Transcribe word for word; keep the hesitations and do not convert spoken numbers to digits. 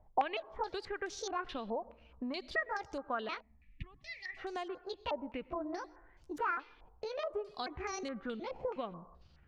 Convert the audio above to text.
অনেক ছোট ছোট শিরা সহ নেত্রনার্ত কলা, প্রোটিন, ইত্যাদিতে পূর্ণ, যা ইমেজিং অধ্যয়নের জন্য সুগম।